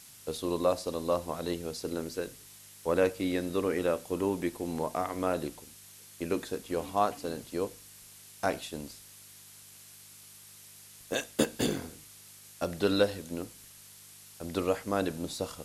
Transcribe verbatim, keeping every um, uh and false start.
Rasulullah sallallahu alaihi wasallam said, وَلَكِنْ يَنْظُرُ إِلَىٰ قُلُوبِكُمْ وَأَعْمَالِكُم. He looks at your hearts and at your actions. Abdullah ibn Abdul Rahman ibn Sakhr